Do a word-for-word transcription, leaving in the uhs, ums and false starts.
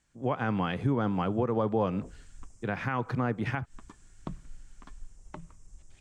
What am I? Who am I? What do I want? You know, how can I be happy?